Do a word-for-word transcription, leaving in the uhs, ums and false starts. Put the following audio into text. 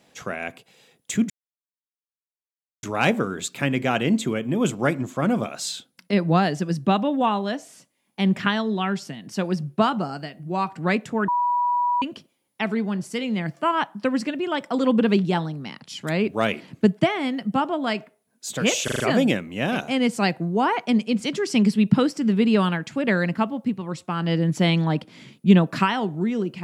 track, two drivers kind of got into it, and it was right in front of us. It was. It was Bubba Wallace and Kyle Larson. So it was Bubba that walked right toward. I think everyone sitting there thought there was going to be like a little bit of a yelling match, right? Right. But then Bubba like starts shoving him. him, yeah. And it's like, what? And it's interesting because we posted the video on our Twitter, and a couple of people responded and saying like, you know, Kyle really kept